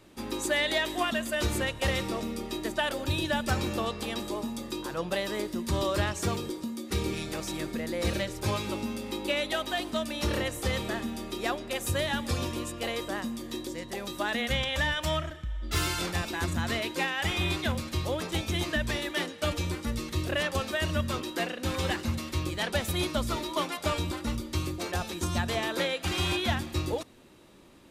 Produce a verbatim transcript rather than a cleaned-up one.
Celia, ¿cuál es el secreto de estar unida tanto tiempo al hombre de tu corazón? Y yo siempre le respondo que yo tengo mi receta, y aunque sea muy discreta, sé triunfar en el amor. Una taza de cariño, un chinchín de pimentón, revolverlo con ternura y dar besitos un montón. Una pizca de alegría.